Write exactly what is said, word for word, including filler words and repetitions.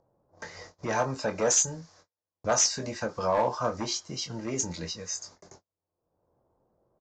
Wir haben vergessen, was für die Verbraucher wichtig und wesentlich ist.